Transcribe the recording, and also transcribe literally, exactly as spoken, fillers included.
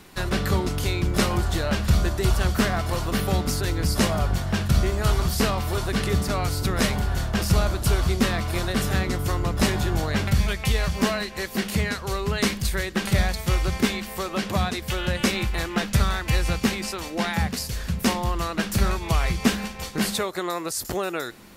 And the cocaine nose job, the daytime crap of the folk singer slob. He hung himself with a guitar string, a slab of turkey neck, and it's hanging from a pigeon wing. But get right if you can't relate. Trade the cash for the beef, for the body, for the hate. And my time is a piece of wax falling on a termite that's choking on the splinter.